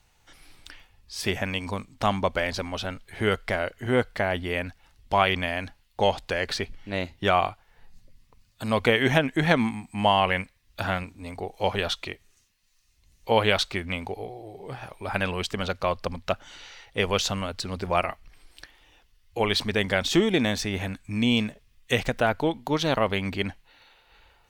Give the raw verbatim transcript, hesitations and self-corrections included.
siihen niin kuin Tampa Bayn semmoisen hyökkää, hyökkääjien paineen kohteeksi. Niin. Ja no okei, yhden, yhden maalin hän niin kuin ohjasikin, ohjasikin niin kuin hänen luistimensa kautta, mutta ei voi sanoa, että Nutivaara olisi mitenkään syyllinen siihen, niin ehkä tämä Kuserovinkin